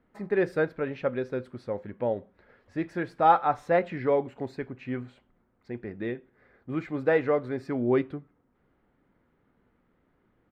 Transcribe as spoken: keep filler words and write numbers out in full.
interessantes para a gente abrir essa discussão, Filipão. Sixers está a sete jogos consecutivos sem perder. Nos últimos dez jogos venceu oito.